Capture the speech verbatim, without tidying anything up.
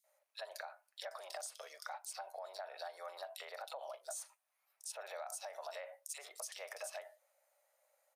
何か役に立つというか参考になる内容になっていればと思います。それでは最後までぜひお付き合いください。